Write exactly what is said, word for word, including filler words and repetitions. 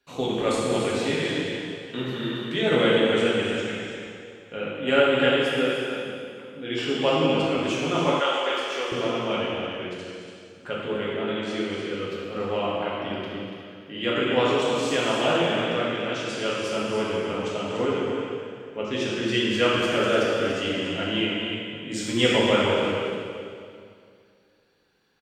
По ходу просмотра серии. Мгм. первая либо заметочка. Э, я наконец-то решил подумать, а почему нам показывают эти чёрные аномалии, то есть, которые анализирует этот Рван компьютер. И я предположил, что все аномалии, они так или иначе связаны с андроидом, потому что андроиды, в отличие от людей, нельзя предсказать их поведение. Они извне попали в этот